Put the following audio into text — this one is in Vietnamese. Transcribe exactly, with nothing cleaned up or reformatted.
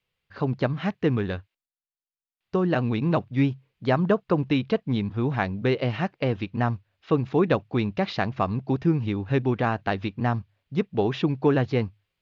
không chấm hát tê em lờ. Tôi là Nguyễn Ngọc Duy, Giám đốc công ty trách nhiệm hữu hạn bê e hát e Việt Nam, phân phối độc quyền các sản phẩm của thương hiệu Hebora tại Việt Nam, giúp bổ sung collagen.